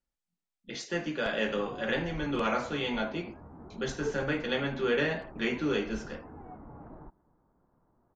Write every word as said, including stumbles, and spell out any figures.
Estetika edo errendimendu arrazoiengatik, beste zenbait elementu ere gehitu daitezke.